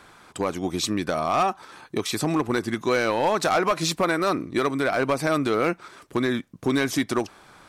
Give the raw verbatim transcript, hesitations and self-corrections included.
도와주고 계십니다. 역시 선물로 보내드릴 거예요. 자, 알바 게시판에는 여러분들의 알바 사연들 보낼, 보낼 수 있도록